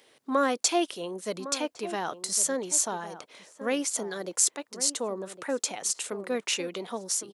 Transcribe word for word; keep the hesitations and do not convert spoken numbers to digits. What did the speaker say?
My taking the detective out to Sunnyside raised an unexpected storm of protest from Gertrude and Halsey.